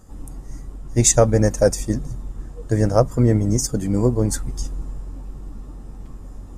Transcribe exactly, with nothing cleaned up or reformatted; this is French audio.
Richard Bennett Hatfield deviendra Premier ministre du Nouveau-Brunswick.